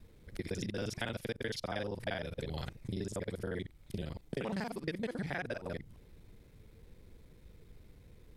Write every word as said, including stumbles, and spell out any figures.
because he does kind of fit their style of guy that they want. He is like a very, you know, they don't have, they've never had that like